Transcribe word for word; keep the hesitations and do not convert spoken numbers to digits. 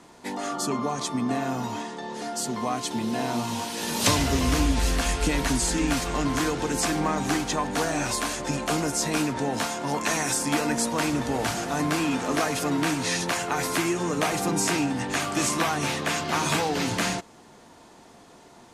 So watch me now, so watch me now. Unbelief, can't conceive, unreal, but it's in my reach. I'll grasp the unattainable, I'll ask the unexplainable. I need a life unleashed, I feel a life unseen. This light I hold